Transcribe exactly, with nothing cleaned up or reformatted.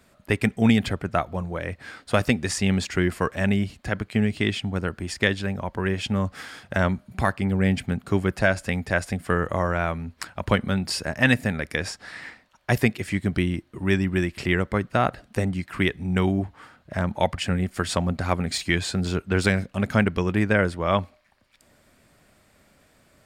they can only interpret that one way. So I think the same is true for any type of communication, whether it be scheduling, operational, um, parking arrangement, COVID testing, testing for our um, appointments, uh, anything like this. I think if you can be really, really clear about that, then you create no um, opportunity for someone to have an excuse, and there's, there's an accountability there as well.